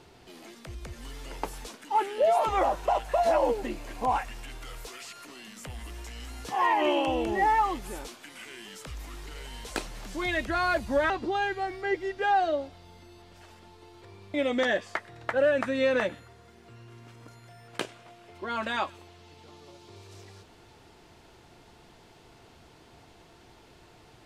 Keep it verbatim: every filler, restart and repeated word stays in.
Another healthy cut. Oh, he nails him. Swing and drive, ground play by Mickey Dell. And a miss. That ends the inning. Ground out.